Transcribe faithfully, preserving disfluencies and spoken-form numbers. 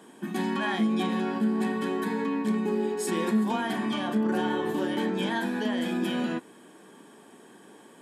Сегодня правы нет, да нет.